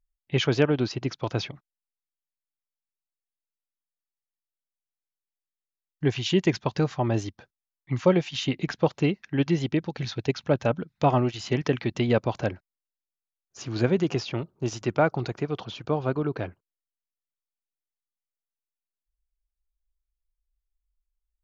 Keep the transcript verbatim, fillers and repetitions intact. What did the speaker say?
et choisir le dossier d'exportation. Le fichier est exporté au format zip. Une fois le fichier exporté, le dézipper pour qu'il soit exploitable par un logiciel tel que T I A Portal. Si vous avez des questions, n'hésitez pas à contacter votre support Vago local.